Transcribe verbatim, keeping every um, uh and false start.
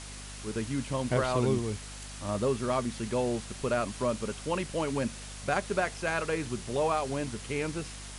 with a huge home crowd. Absolutely. And, uh, those are obviously goals to put out in front, but a twenty-point win. Back-to-back Saturdays with blowout wins of Kansas